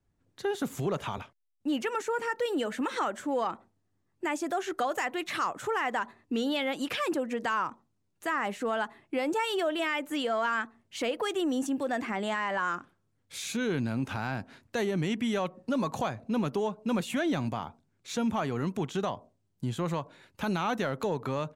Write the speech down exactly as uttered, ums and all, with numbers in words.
真是服了他了。你这么说他对你有什么好处？那些都是狗仔队炒出来的，明眼人一看就知道。再说了，人家也有恋爱自由啊，谁规定明星不能谈恋爱了？是能谈，但也没必要那么快、那么多、那么宣扬吧，生怕有人不知道。你说说，他哪点够格